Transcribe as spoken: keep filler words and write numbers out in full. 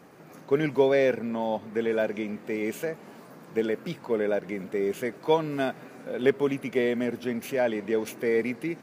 con il governo delle larghe intese, delle piccole larghe intese, con le politiche emergenziali e di austerity.